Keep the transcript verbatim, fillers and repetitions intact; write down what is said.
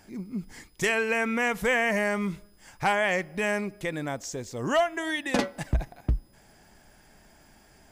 Tell them F M. All right then, Kenny Not says so. Run the rhythm.